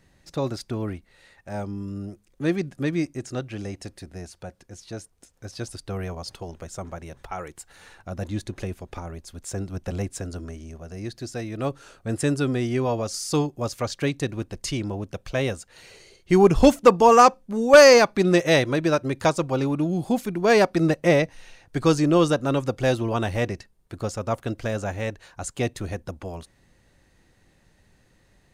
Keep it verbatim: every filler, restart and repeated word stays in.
It's told a story. Um, maybe maybe it's not related to this, but it's just it's just a story I was told by somebody at Pirates uh, that used to play for Pirates with Sen- with the late Senzo Meyiwa. They used to say, you know, when Senzo Meyiwa was so was frustrated with the team or with the players, he would hoof the ball up way up in the air. Maybe that Mikasa ball, he would hoof it way up in the air because he knows that none of the players will want to head it, because South African players ahead are scared to head the ball.